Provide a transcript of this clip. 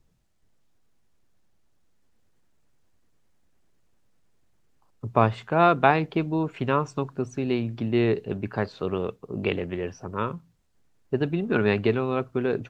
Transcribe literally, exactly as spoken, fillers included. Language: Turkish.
Başka belki bu finans noktası ile ilgili e, birkaç soru gelebilir sana. Ya da bilmiyorum yani genel olarak böyle